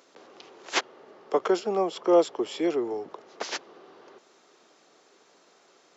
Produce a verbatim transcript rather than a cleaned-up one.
покажи нам сказку серый волк